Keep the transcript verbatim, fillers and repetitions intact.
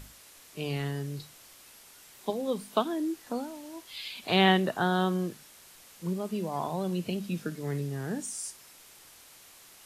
and full of fun. Hello. And um, we love you all, and we thank you for joining us.